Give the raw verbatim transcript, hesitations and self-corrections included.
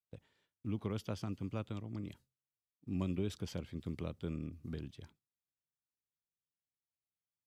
Lucrul ăsta s-a întâmplat în România. Mă îndoiesc că s-ar fi întâmplat în Belgia.